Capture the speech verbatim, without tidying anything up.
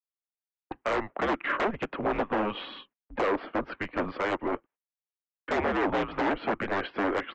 I'm gonna try to get to one of those Dallas events because I have a family that lives there, so it'd be nice to actually